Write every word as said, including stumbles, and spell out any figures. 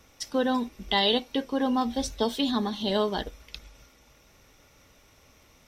އިސްކުރުން ޑައިރެކްޓް ކުރުމަށްވެސް ތޮފި ހަމަ ހެޔޮވަރު